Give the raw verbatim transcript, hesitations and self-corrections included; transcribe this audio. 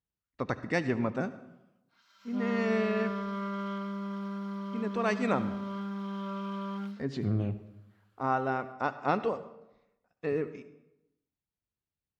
Τα τακτικά γεύματα είναι, είναι τώρα γίναμε. Έτσι. Ναι. Αλλά α, αν το... Ε,